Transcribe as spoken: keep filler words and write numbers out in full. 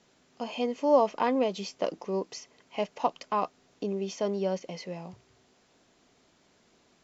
A handful of unregistered groups have popped out in recent years as well